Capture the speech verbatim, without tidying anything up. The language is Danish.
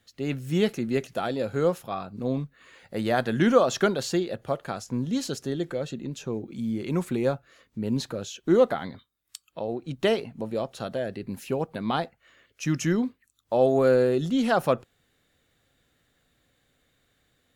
Det er virkelig, virkelig dejligt at høre fra nogen af jer, der lytter, og skønt at se, at podcasten lige så stille gør sit indtog i endnu flere menneskers øregange. Og i dag, hvor vi optager, der er det den fjortende maj tyve tyve, og øh, lige her for et